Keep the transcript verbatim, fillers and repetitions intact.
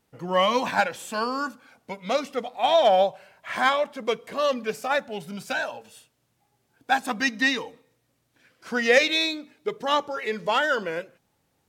grow, how to serve, but most of all, how to become disciples themselves. That's a big deal. Creating the proper environment